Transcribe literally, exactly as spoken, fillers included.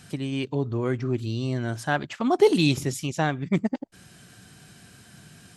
aquele odor de urina, sabe? Tipo, é uma delícia, assim, sabe?